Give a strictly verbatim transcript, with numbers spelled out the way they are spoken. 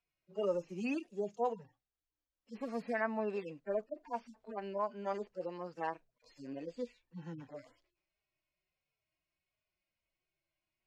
puedo decidir y es obra. Eso funciona muy bien, pero ¿qué pasa cuando no les podemos dar opción de elegir? Uh-huh.